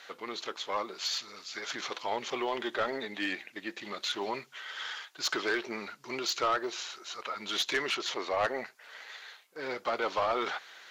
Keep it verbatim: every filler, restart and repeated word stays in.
der Bundestagswahl ist sehr viel Vertrauen verloren gegangen in die Legitimation des gewählten Bundestages. Es hat ein systemisches Versagen bei der Wahl